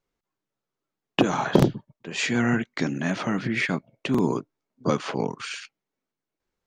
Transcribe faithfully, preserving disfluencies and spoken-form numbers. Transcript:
Thus, the sharer can never be subdued by force.